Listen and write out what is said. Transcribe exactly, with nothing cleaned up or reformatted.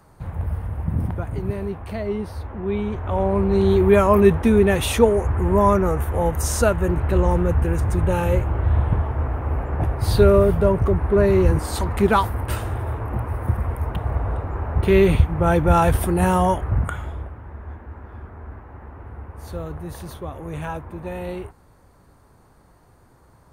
But in any case, we only we are only doing a short run of, of seven kilometers today. So don't complain and suck it up. Okay, bye bye for now. So this is what we have today.